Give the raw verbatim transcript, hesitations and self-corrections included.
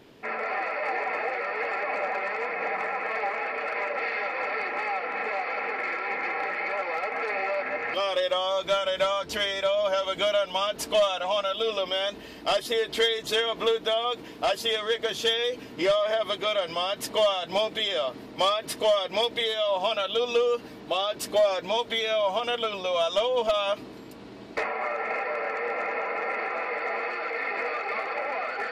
Got it all, got it all, trade all. Have a good one, Mod Squad, Honolulu, man. I see a trade zero, Blue Dog. I see a Ricochet. Y'all have a good one, Mod Squad, Mobile. Mod Squad, Mobile, Honolulu. Mod Squad, Mobile, Honolulu. Aloha.